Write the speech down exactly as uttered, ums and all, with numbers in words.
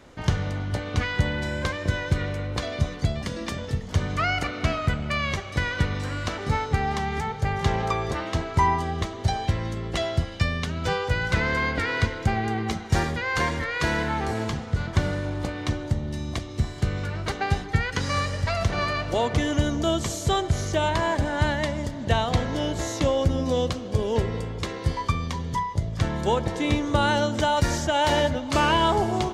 Walking in the sunshine down the shoulder of the road, fourteen miles outside of my home.